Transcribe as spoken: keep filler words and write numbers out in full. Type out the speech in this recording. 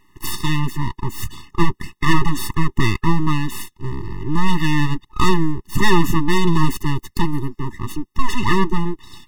schrijven of ook ouders uit de oma's uh, leren aan vrouwen van mijn leeftijd kinderen nog als een poesie aandoen.